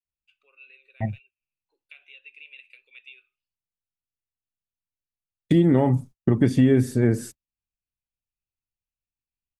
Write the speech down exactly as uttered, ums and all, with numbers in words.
por el gran cantidad de crímenes que han cometido. Sí, no, creo que sí es, es